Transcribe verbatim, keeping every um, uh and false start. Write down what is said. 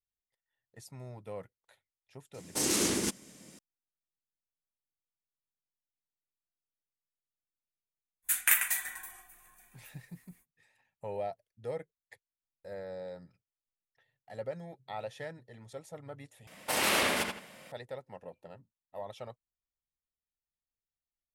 اسمه دارك. شفته قبل كده؟ هو دارك. آه قلبانه علشان المسلسل ما بيتفهم عليه ثلاث مرات، تمام، او علشان